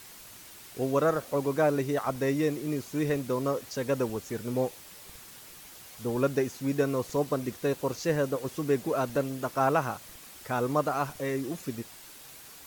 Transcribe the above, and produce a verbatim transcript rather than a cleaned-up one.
oo warar xogogaal leh cadeeyeen inay soo heen doono shaqada wasiirnimo. dowladda Sweden oo soo bandhigtay qorshaheeda cusub ee ku aadan dhaqaalaha kaalmada ah ee ay u fidid